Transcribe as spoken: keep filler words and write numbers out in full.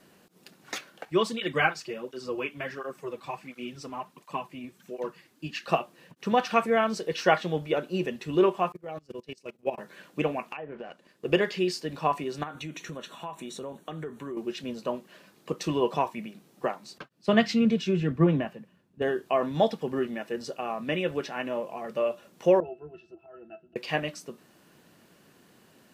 You also need a gram scale. This is a weight measure for the coffee beans, amount of coffee for each cup. Too much coffee grounds, extraction will be uneven. Too little coffee grounds, it'll taste like water. We don't want either of that. The bitter taste in coffee is not due to too much coffee, so don't underbrew, which means don't put too little coffee bean grounds. So next you need to choose your brewing method. There are multiple brewing methods, uh, many of which I know are the pour-over, which is the part of the method, the Chemex, the